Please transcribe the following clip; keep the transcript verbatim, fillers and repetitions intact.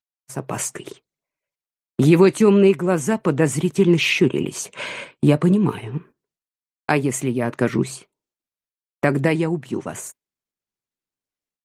с опаской. Его темные глаза подозрительно щурились. «Я понимаю. А если я откажусь? Тогда я убью вас».